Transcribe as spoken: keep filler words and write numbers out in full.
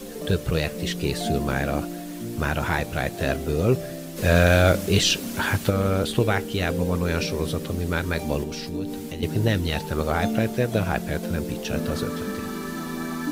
Több projekt is készül már a, már a Hypewriterből, Uh, és hát a Szlovákiában van olyan sorozat, ami már megvalósult. Egyébként nem nyerte meg a Hypewriter, de a Hypewriter nem pitchelte az ötletét.